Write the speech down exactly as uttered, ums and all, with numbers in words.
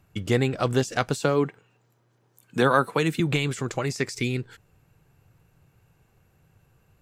beginning of this episode, there are quite a few games from twenty sixteen